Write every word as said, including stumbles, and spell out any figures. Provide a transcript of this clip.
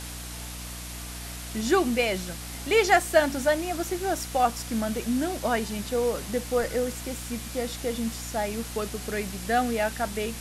Ju, um beijo. Lígia Santos, Aninha, você viu as fotos que mandei? Não, olha, gente, eu depois eu esqueci, porque acho que a gente saiu, foi pro Proibidão e eu acabei